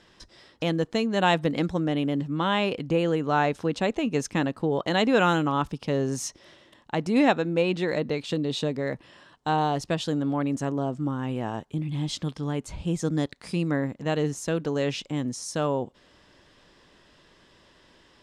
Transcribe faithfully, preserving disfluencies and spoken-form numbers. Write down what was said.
And the thing that I've been implementing into my daily life, which I think is kind of cool, and I do it on and off because I do have a major addiction to sugar, uh, especially in the mornings. I love my uh, International Delights Hazelnut Creamer. That is so delish and so